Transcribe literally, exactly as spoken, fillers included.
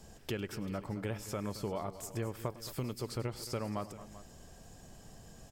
liksom den där kongressen och så, att det har funnits också röster om att